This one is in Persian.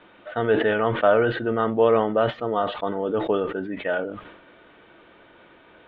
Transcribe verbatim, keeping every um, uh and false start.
اصلا به تهران فرا رسید و من بارمو بستم و از خانواده خداحافظی کردم.